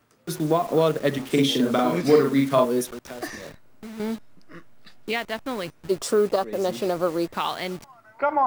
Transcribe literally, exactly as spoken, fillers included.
there's a lot, a lot of education about what a recall is for Tesla. Mm-hmm. Yeah, definitely. The true definition of a recall. And come on.